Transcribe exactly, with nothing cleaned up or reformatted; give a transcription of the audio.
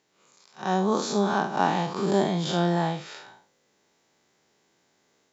I work so hard but I couldn't enjoy life